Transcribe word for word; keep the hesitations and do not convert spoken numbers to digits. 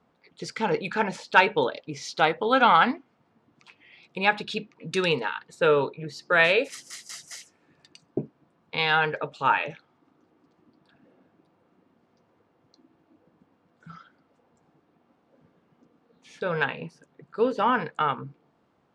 just kind of, you kind of stifle it. You stifle it on, and you have to keep doing that. So you spray and apply. So nice. It goes on um,